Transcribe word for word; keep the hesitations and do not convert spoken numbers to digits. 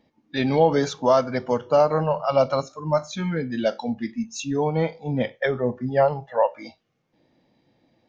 Le nuove squadre portarono alla trasformazione della competizione in European Trophy.